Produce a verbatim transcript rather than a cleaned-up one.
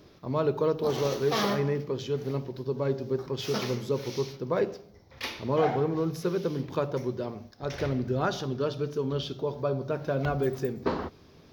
אמר לכל התורה ראית עין עין פרשיות ואינן פותרות הבית ובית פרשיות ובמזוזה פותרות את הבית? אמר לו, הדברים לא נצטוות המלפחת עבודם. עד כאן המדרש. המדרש בעצם אומר שכוח בא עם אותה טענה בעצם